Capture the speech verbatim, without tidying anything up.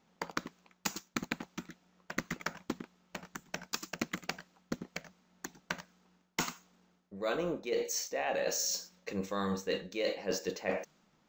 Running git status confirms that Git has detected